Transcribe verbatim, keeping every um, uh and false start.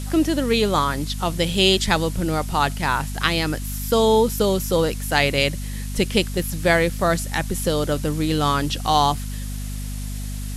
Welcome to the relaunch of the Hey Travelpreneur podcast. I am so, so, so excited to kick this very first episode of the relaunch off